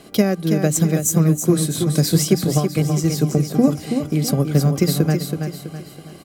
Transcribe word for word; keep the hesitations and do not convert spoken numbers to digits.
cas de bassins versants locaux se sont associés pour organiser ce concours et ils sont représentés ce matin.